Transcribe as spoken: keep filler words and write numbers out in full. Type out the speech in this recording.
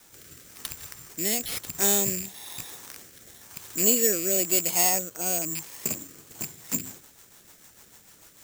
Next, um, these are really good to have. Um,